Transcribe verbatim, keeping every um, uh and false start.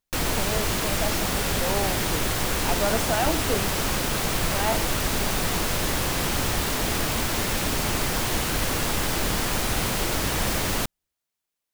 Agora só é um tweet, não é?